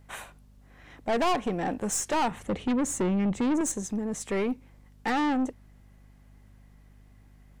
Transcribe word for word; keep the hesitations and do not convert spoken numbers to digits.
By that he meant the stuff that he was seeing in Jesus' ministry and